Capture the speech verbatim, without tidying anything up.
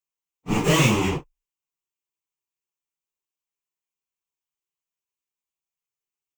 Entende?